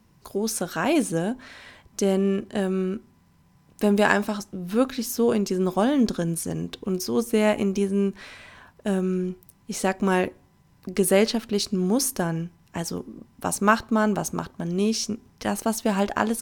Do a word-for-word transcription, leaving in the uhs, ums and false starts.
große Reise, denn ähm, wenn wir einfach wirklich so in diesen Rollen drin sind und so sehr in diesen, ähm, ich sag mal, gesellschaftlichen Mustern, also was macht man, was macht man nicht, das, was wir halt alles